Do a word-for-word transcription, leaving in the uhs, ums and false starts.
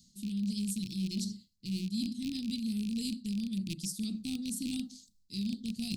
filanca insan iyidir e, deyip hemen bir yargılayıp devam etmek istiyor. Hatta mesela e, mutlaka